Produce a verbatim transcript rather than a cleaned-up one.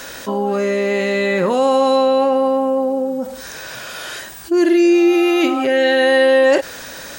Oe-o, rie,